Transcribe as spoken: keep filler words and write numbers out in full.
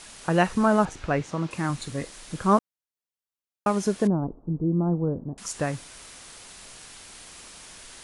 I left my last place on account of it. I can't hours of the night and do my work next day.